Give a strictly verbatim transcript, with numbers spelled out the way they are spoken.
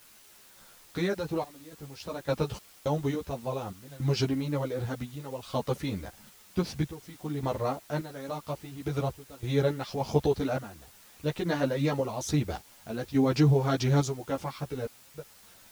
قيادة العمليات المشتركة تدخل اليوم بيوت الظلام من المجرمين والإرهابيين والخاطفين، تثبت في كل مرة أن العراق فيه بذرة تغيير نحو خطوط الأمان، لكنها الأيام العصيبة التي يواجهها جهاز مكافحة الإرهاب